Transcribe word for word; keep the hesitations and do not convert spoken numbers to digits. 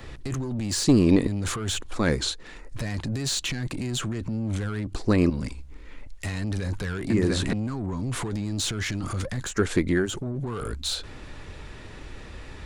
It will be seen in the first place that this check is written very plainly, and that there is no room for the insertion of extra figures or words.